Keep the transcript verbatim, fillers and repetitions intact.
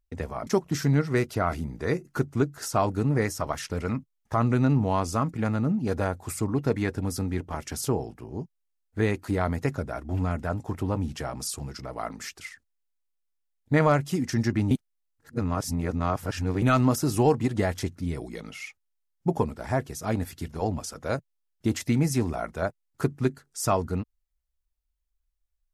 devam. Çok düşünür ve kahinde, kıtlık, salgın ve savaşların, Tanrı'nın muazzam planının ya da kusurlu tabiatımızın bir parçası olduğu ve kıyamete kadar bunlardan kurtulamayacağımız sonucuna varmıştır. Ne var ki üçüncü bin inanması zor bir gerçekliğe uyanır. Bu konuda herkes aynı fikirde olmasa da, geçtiğimiz yıllarda kıtlık, salgın,